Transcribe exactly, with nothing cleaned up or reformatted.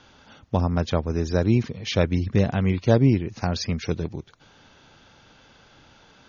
محمد جواد ظریف شبیه به امیر کبیر ترسیم شده بود.